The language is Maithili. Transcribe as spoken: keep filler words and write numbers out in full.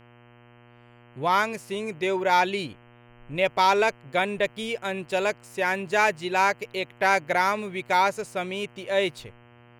वाङसिङ देउराली नेपालक गण्डकी अञ्चलक स्याङ्जा जिलाक एकटा ग्राम विकास समिति अछि।